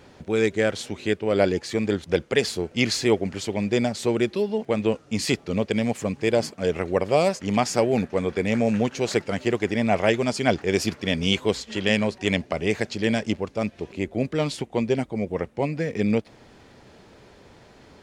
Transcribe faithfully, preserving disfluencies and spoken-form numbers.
Puede quedar sujeto a la elección del, del preso, irse o cumplir su condena, sobre todo cuando, insisto, no tenemos fronteras eh, resguardadas y más aún cuando tenemos muchos extranjeros que tienen arraigo nacional, es decir, tienen hijos chilenos, tienen parejas chilenas y por tanto que cumplan sus condenas como corresponde en nuestro